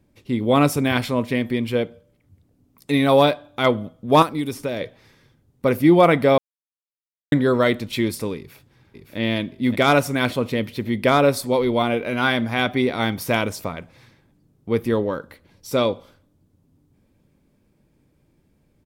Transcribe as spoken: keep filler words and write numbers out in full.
He won us a national championship. And you know what? I want you to stay. But if you want to go, your right to choose to leave. And you got us a national championship. You got us what we wanted. And I am happy. I am satisfied with your work. So